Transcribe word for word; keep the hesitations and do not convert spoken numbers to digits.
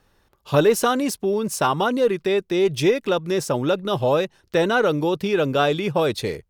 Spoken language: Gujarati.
હલેસાંની સ્પૂન સામાન્ય રીતે તે જે ક્લબને સંલગ્ન હોય તેના રંગોથી રંગાયેલી હોય છે.